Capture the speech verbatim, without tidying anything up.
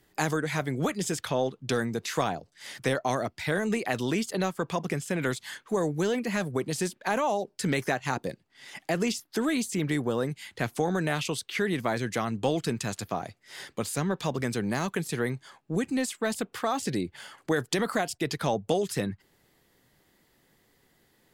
ever having witnesses called during the trial. There are apparently at least enough Republican senators who are willing to have witnesses at all to make that happen. At least three seem to be willing to have former National Security Advisor John Bolton testify. But some Republicans are now considering witness reciprocity, where if Democrats get to call Bolton,